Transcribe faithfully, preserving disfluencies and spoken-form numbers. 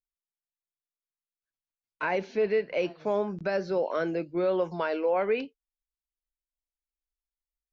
I fitted a chrome bezel on the grille of my lorry.